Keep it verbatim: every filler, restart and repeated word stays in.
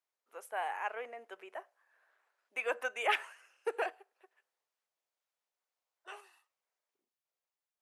o sea, arruinen tu vida. Digo, tu día.